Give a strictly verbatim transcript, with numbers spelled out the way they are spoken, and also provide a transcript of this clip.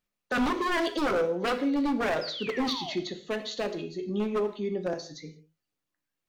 Olivier Ihl regularly works with the Institute of French Studies at New York University.